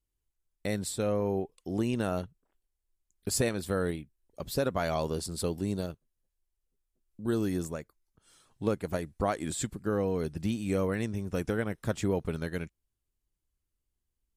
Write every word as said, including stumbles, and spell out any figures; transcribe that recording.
And so Lena, Sam is very upset by all this, and so Lena really is like, look, if I brought you to Supergirl or the D E O or anything, like, they're going to cut you open and they're going to